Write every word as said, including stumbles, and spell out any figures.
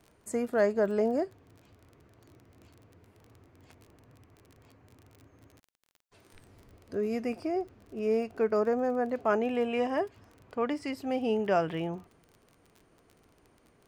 से ही फ्राई कर लेंगे। तो ये देखिए, ये कटोरे में मैंने पानी ले लिया है, थोड़ी सी इसमें हींग डाल रही हूँ।